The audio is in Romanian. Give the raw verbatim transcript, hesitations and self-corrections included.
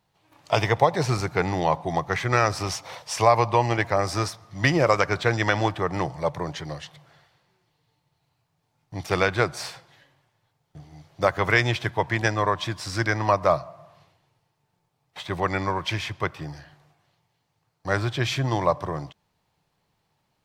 Adică poate să zică nu acum, că și noi am zis, slavă Domnului că am zis, bine era dacă ziceam de mai multe ori nu la pruncii noștri. Înțelegeți? Dacă vrei niște copii nenorociți, zile numai da. Și te vor nenoroci și pe tine. Mai zice și nu la prunci.